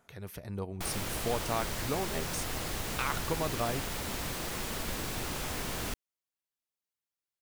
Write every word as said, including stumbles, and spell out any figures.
Keine Veränderung zum Vortag. Clone X acht Komma drei.